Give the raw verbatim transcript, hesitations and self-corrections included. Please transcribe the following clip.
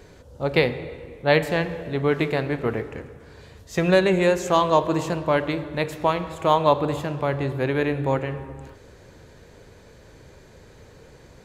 Okay, rights and liberty can be protected. Similarly, here strong opposition party. Next point, strong opposition party is very very important.